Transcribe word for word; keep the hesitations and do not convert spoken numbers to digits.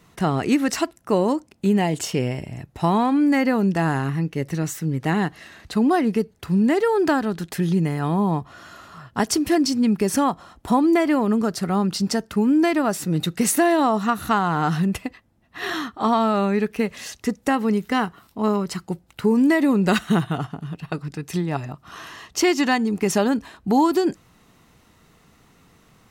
더 이 부 첫 곡 이날치의 범 내려온다 함께 들었습니다. 정말 이게 돈 내려온다라도 들리네요. 아침 편지님께서 범 내려오는 것처럼 진짜 돈 내려왔으면 좋겠어요. 하하. 근데 어, 이렇게 듣다 보니까 어, 자꾸 돈 내려온다 라고도 들려요. 최주라님께서는 모든